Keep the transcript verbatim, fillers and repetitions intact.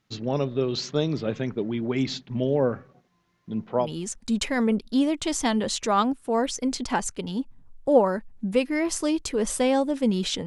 is one of those things I think that we waste more than probably. Determined either to send a strong force into Tuscany or vigorously to assail the Venetians.